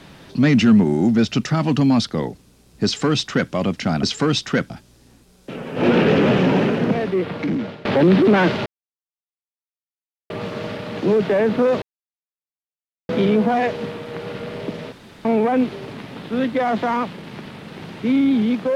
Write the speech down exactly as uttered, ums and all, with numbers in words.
Major move is to travel to Moscow, his first trip out of China, his first trip.